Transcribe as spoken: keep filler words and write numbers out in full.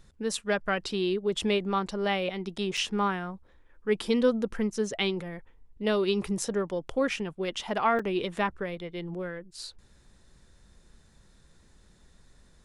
This repartee, which made Montalais and De Guiche smile, rekindled the prince's anger, no inconsiderable portion of which had already evaporated in words.